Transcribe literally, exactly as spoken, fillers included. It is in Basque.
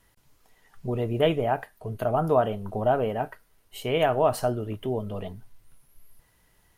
Gure bidaideak kontrabandoaren gorabeherak xeheago azaldu ditu ondoren.